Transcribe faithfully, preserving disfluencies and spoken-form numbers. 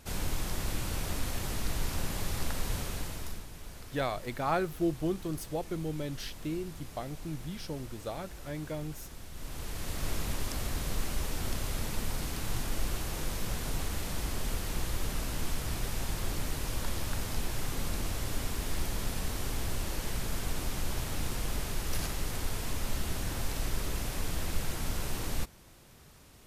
Ja, egal wo Bund und Swap im Moment stehen, die Banken, wie schon gesagt eingangs,